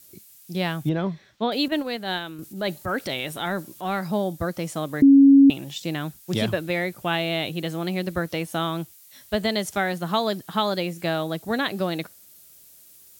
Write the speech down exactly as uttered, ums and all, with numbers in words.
Yeah. You know? Well, even with um like birthdays, our our whole birthday celebration changed, you know? We yeah. keep it very quiet. He doesn't want to hear the birthday song. But then as far as the hol- holidays go, like we're not going to